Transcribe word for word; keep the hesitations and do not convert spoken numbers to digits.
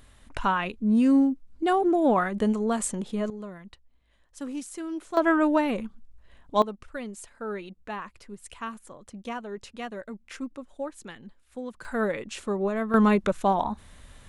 Pi knew no more than the lesson he had learned, so he soon fluttered away, while the prince hurried back to his castle to gather together a troop of horsemen full of courage for whatever might befall.